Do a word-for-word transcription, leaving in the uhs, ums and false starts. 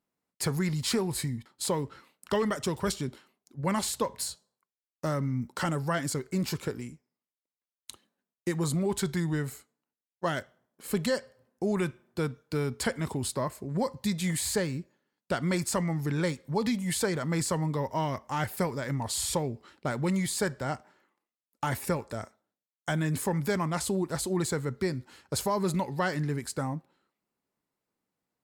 to really chill to. So going back to your question, when I stopped um, kind of writing so intricately, it was more to do with, right, forget all the, the, the technical stuff. What did you say that made someone relate? What did you say that made someone go, oh, I felt that in my soul. Like when you said that, I felt that. And then from then on, that's all, that's all it's ever been. As far as not writing lyrics down,